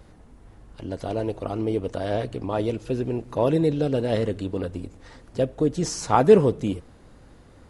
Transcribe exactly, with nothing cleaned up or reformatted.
अल्लाह ताला ने कुरान में ये बताया है कि मा यल्फिज़ मिन कौलिन इल्ला लदैहि रकीबुन अतीद। जब कोई चीज़ सादिर होती है